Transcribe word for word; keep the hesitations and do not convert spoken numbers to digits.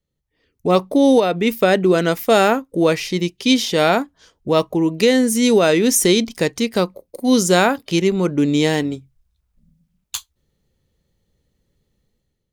Wakuu wa B F A D wanafaa kuwashirikisha wakurugenzi wa U S A I D katika kukuza kilimo duniani.